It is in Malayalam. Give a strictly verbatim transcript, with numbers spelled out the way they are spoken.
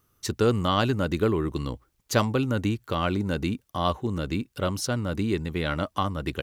ഛത്ത് നാല് നദികൾ ഒഴുകുന്നു, ചമ്പൽ നദി, കാളി നദി, ആഹു നദി, റംസാൻ നദി എന്നിവയാണ് ആ നദികൾ.